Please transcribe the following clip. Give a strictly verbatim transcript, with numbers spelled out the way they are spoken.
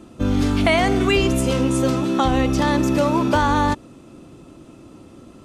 And we've seen some hard times go by.